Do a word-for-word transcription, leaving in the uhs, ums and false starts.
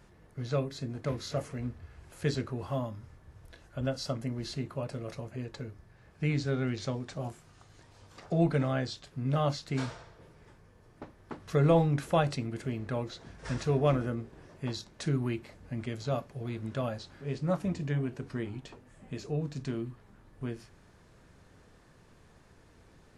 results in the dog suffering physical harm, and that's something we see quite a lot of here too. These are the result of organised, nasty, prolonged fighting between dogs until one of them is too weak and gives up or even dies. It's nothing to do with the breed, it's all to do with